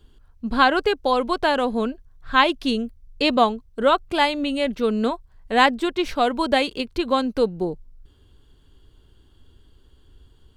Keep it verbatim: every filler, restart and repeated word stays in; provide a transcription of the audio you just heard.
ভারতে পর্বতারোহণ, হাইকিং এবং রক ক্লাইম্বিংয়ের জন্য রাজ্যটি সর্বদাই একটি গন্তব্য।